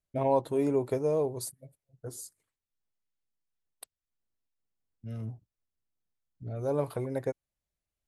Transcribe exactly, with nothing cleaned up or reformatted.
إن هو طويل وكده وبس. بس. مم. ما ده اللي مخلينا كده.